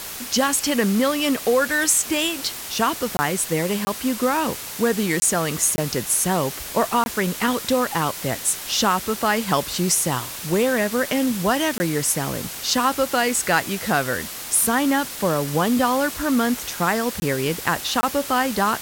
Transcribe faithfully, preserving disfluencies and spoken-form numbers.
Just hit a million orders stage? Shopify's there to help you grow. Whether you're selling scented soap or offering outdoor outfits, Shopify helps you sell. Wherever and whatever you're selling, Shopify's got you covered. Sign up for a one dollar per month trial period at shopify dot